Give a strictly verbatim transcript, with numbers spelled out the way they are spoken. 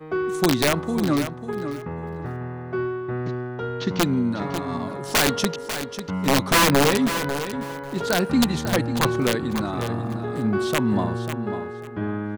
for example, you know, chicken, uh, fried chicken, fried chicken, in a Korean way. It's I think it is quite popular in uh, in some uh, some. Uh,